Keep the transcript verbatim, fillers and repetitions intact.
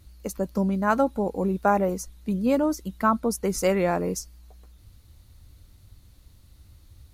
está dominado por olivares, viñedos y campos de cereales.